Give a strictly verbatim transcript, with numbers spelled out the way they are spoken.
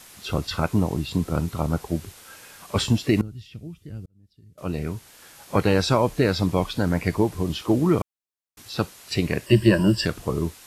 tolv tretten år i sådan en børnedramagruppe, og synes, det er noget af det sjoveste, jeg har været med til at lave. Og da jeg så opdager som voksen, at man kan gå på en skole, så tænker jeg, at det bliver jeg nødt til at prøve.